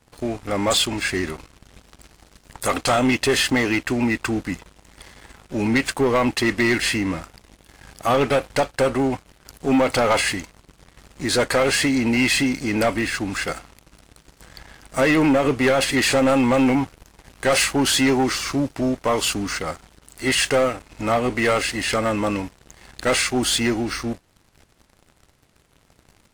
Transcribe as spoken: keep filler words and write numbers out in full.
Hu lamassum shedo. Tartami teshme ritumi tubi. Umitkoram tebel shima. Ardat tattadu umatarashi. Izakarshi inishi inabi shumsha. Ayum narbiash ishanan manum. Gashru sirus supu parsusha. Ishta narbiash ishanan manum. Gashru sirus supu.